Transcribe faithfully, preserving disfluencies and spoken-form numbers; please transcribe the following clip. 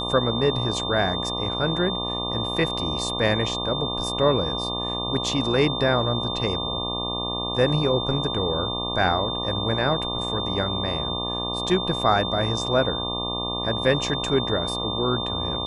from amid his rags a hundred and fifty Spanish double pistoles, which he laid down on the table. Then he opened the door, bowed, and went out before the young man, stupefied by his letter, had ventured to address a word to him.